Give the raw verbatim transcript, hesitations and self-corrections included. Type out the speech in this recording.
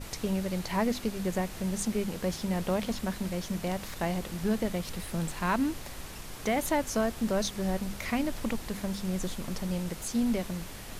gegenüber dem Tagesspiegel gesagt, wir müssen gegenüber China deutlich machen, welchen Wert Freiheit und Bürgerrechte für uns haben. Deshalb sollten deutsche Behörden keine Produkte von chinesischen Unternehmen beziehen, deren